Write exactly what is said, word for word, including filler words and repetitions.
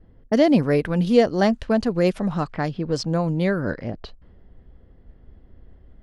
At any rate, when he at length went away from Hawkeye, he was no nearer it.